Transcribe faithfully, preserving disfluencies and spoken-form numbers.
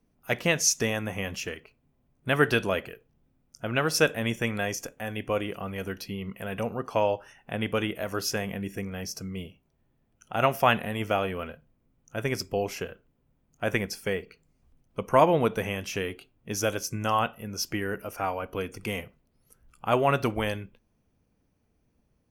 I can't stand the handshake. Never did like it. I've never said anything nice to anybody on the other team, and I don't recall anybody ever saying anything nice to me. I don't find any value in it. I think it's bullshit. I think it's fake. The problem with the handshake is that it's not in the spirit of how I played the game. I wanted to win,